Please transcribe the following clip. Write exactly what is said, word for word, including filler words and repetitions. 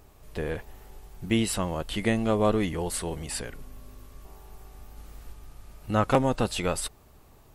って B さんは機嫌が悪い様子を見せる。仲間たちが